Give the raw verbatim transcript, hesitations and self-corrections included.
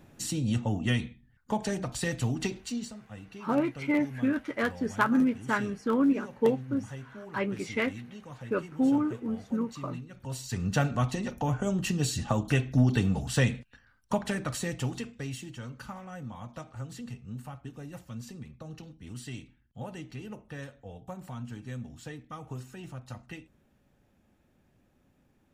Heute führte er zusammen mit seinem Sohn Jakobus ein Geschäft für Pool und Snooker.